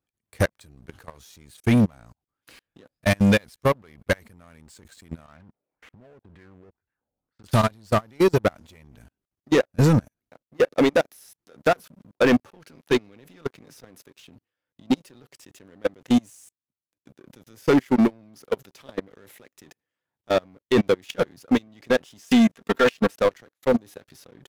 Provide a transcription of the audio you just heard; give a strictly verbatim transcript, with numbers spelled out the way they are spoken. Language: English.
captain because she's female. Yeah. And that's probably back in nineteen sixty-nine more to do with society's ideas about gender. Yeah. Isn't it? Yeah, I mean, that's that's an important thing. Whenever you're looking at science fiction, you need to look at it and remember these, the, the, the social norms of the time are reflected um, in those shows. I mean, you can actually see the progression of Star Trek from this episode